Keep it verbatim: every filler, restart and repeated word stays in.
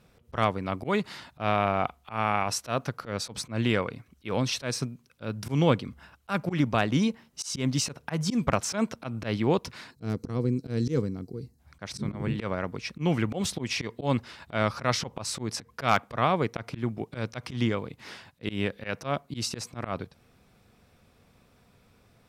правой ногой, а остаток, собственно, левой. И он считается двуногим. А Кулибали семьдесят один процент отдает правой, левой ногой. Кажется, у него левая рабочая. Ну, в любом случае, он э, хорошо пасуется как правой, так и, любо, э, так и левой. И это, естественно, радует.